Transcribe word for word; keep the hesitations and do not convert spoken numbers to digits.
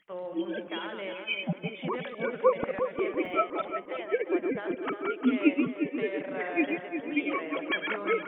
musicale decidere di mettere assieme competenze, qualità artistiche per restituire occasioni